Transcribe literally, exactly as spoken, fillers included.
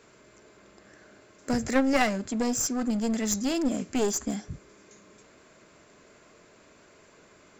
поздравляю, у тебя сегодня день рождения песня